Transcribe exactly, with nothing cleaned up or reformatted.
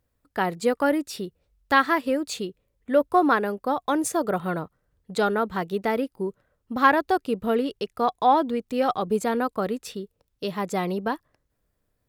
କାର୍ଯ୍ୟ କରିଛି, ତାହା ହେଉଛି ଲୋକମାନଙ୍କ ଅଂଶଗ୍ରହଣ, ଜନଭାଗିଦାରୀକୁ ଭାରତ କିଭଳି ଏକ ଅଦ୍ୱିତୀୟ ଅଭିଯାନ କରିଛି, ଏହା ଜାଣିବା ।